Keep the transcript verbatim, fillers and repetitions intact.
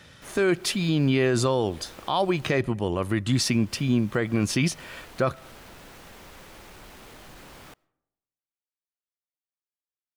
thirteen years old. Are we capable of reducing teen pregnancies? Doctor